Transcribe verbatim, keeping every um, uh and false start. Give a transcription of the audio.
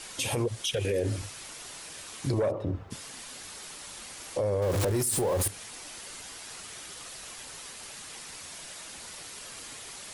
حلو شغال دلوقتي. آه باريس وارسنال.